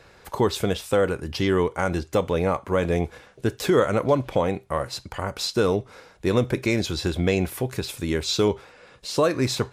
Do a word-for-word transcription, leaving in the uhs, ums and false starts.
Of course, finished third at the Giro and is doubling up, riding the Tour. And at one point, or perhaps still, the Olympic Games was his main focus for the year. So slightly surprised